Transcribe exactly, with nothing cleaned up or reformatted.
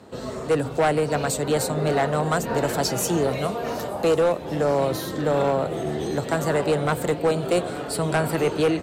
de los cuales la mayoría son melanomas de los fallecidos, ¿no? Pero los, los, los cánceres de piel más frecuentes son cáncer de piel